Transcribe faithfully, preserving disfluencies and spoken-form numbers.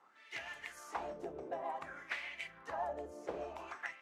Does it seem to matter? Does it seem